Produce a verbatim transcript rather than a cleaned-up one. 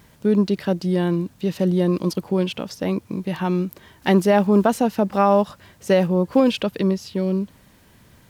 Böden degradieren, wir verlieren unsere Kohlenstoffsenken. Wir haben einen sehr hohen Wasserverbrauch, sehr hohe Kohlenstoffemissionen.